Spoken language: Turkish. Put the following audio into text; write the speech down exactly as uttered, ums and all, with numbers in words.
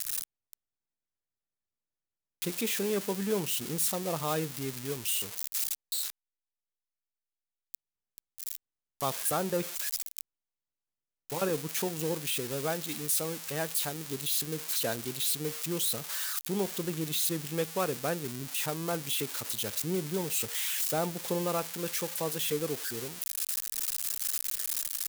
Peki şunu yapabiliyor musun? İnsanlara hayır diyebiliyor musun? Bak ben de var ya, bu çok zor bir şey ve bence insanın eğer kendi geliştirmek yani geliştirmek diyorsa bu noktada geliştirebilmek var ya, bence mükemmel bir şey katacak. Niye biliyor musun? Ben bu konular hakkında çok fazla şeyler okuyorum.